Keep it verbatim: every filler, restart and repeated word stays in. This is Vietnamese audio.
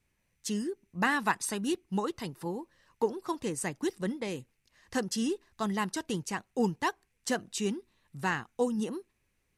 Chứ ba vạn xe buýt mỗi thành phố cũng không thể giải quyết vấn đề, thậm chí còn làm cho tình trạng ùn tắc, chậm chuyến và ô nhiễm